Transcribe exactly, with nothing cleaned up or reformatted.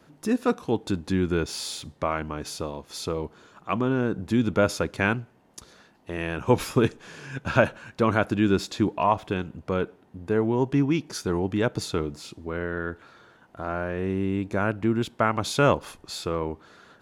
difficult to do this by myself. So I'm going to do the best I can. And hopefully I don't have to do this too often. But there will be weeks, there will be episodes where I got to do this by myself. So